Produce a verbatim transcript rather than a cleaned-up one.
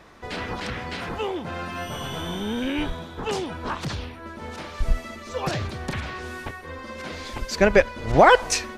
It's gonna be... What?